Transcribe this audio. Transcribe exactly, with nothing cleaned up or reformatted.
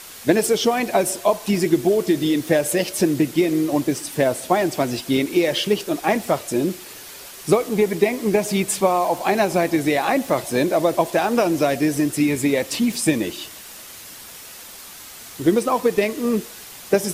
Wenn es so scheint, als ob diese Gebote, die in Vers sechzehn beginnen und bis Vers zweiundzwanzig gehen, eher schlicht und einfach sind, sollten wir bedenken, dass sie zwar auf einer Seite sehr einfach sind, aber auf der anderen Seite sind sie sehr tiefsinnig. Und wir müssen auch bedenken, dass es